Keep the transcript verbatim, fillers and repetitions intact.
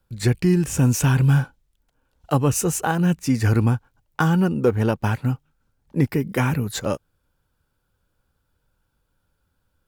जटिल संसारमा अब ससाना चिजहरूमा आनन्द फेला पार्न निकै गाह्रो छ।